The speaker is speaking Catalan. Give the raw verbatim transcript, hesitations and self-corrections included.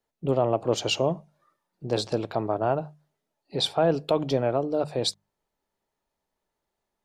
Durant la processó, des del campanar, es fa el toc general de la festa.